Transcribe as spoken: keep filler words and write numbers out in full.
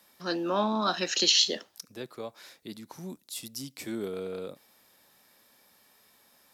environnement, à réfléchir. D'accord et du coup, tu dis que, heu